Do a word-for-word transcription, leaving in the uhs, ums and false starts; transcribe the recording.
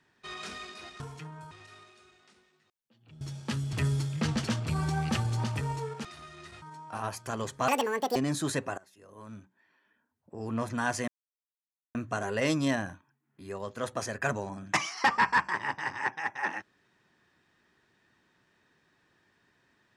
Hasta los padres tienen su separación. Unos nacen para leña y otros para hacer carbón.